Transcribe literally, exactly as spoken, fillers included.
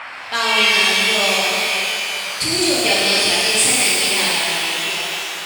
ပါဝင်လာပြီးတော့ထူးချွန်ပြောင်းလဲစရာတင်ဆက်နိုင်ခဲ့ရပါတယ်